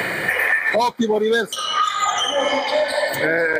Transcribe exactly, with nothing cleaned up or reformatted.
Ottimo riverso. Eh.